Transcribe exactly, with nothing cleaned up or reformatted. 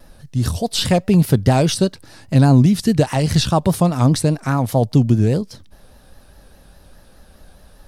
die Gods schepping verduistert en aan liefde de eigenschappen van angst en aanval toebedeelt?